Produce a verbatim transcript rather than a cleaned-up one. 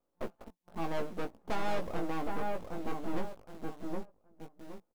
kind of the five and then the